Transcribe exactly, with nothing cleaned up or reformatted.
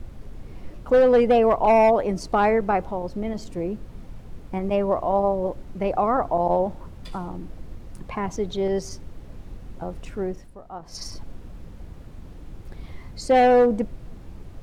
Clearly, they were all inspired by Paul's ministry, and they were all, they are all um, passages of truth for us. So,